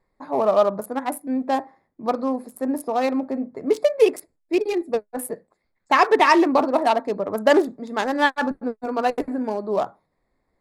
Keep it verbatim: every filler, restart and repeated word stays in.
صح ولا غلط؟ بس انا حاسه ان انت برضو في السن الصغير ممكن ت... مش تدي اكسبيرينس، بس ساعات بتعلم برضو الواحد على كبر. بس ده مش مش معناه ان انا بنورماليز الموضوع.